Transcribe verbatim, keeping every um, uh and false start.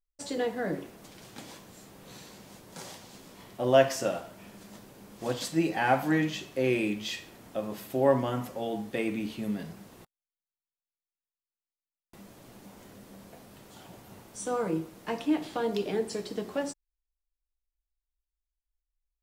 question I heard. Alexa, what's the average age of a four-month-old baby human? Sorry, I can't find the answer to the question.